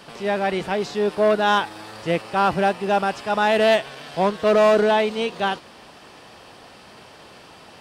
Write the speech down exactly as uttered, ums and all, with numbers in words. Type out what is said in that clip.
立ち上がり最終コーナー、チェッカーフラッグが待ち構える。コントロールラインにが